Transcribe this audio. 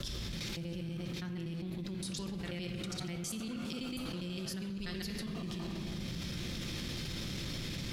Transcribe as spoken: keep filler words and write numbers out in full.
che